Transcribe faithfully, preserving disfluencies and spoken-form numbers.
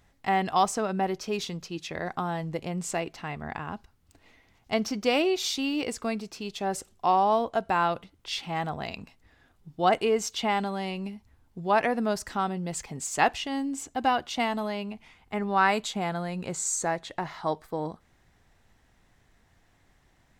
and also a meditation teacher on the Insight Timer app. And today she is going to teach us all about channeling. What is channeling? What are the most common misconceptions about channeling? And why channeling is such a helpful